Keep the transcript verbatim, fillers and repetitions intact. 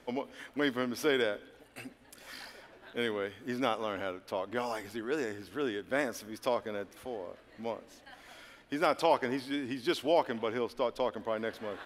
I'm waiting for him to say that. Anyway, he's not learned how to talk. Y'all like, is he really, he's really advanced if he's talking at four months. He's not talking, he's, he's just walking, but he'll start talking probably next month.